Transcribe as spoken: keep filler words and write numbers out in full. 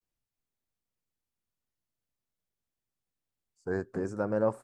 Certeza da melhor